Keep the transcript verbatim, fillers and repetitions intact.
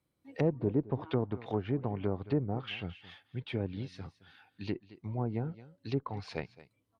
aide les porteurs de projets dans leur démarche, mutualise les moyens, les conseils.